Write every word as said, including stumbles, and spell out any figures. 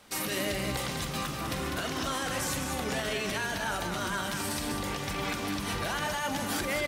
Amarezura y nada más. A la mujer